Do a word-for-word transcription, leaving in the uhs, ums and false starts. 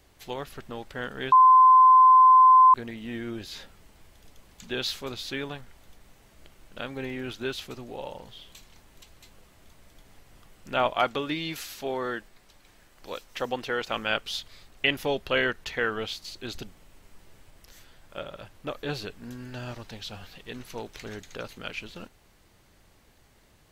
floor for no apparent reason. I'm going to use this for the ceiling. And I'm going to use this for the walls. Now, I believe for what Trouble in Terrorist Town maps, info player terrorists is the uh no is it? No, I don't think so. Info player deathmatch, isn't it?